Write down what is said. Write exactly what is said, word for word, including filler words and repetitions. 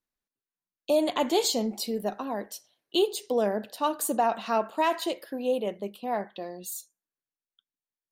In addition to the art, each blurb talks about how Pratchett created the characters.